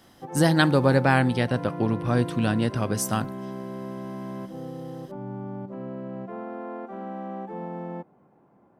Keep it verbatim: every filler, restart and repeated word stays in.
ذهنم دوباره برمیگردد به غروب‌های طولانی تابستان.